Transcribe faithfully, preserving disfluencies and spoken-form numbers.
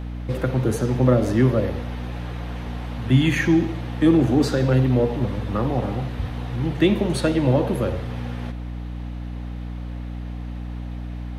O que tá acontecendo com o Brasil, velho? Bicho, eu não vou sair mais de moto não, na moral. Não tem como sair de moto, velho.